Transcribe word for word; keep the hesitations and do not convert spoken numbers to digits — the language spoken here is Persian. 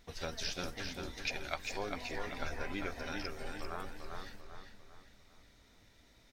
متوجه شدن این بود که افرادی که بی‌ادبی را تجربه می‌کنند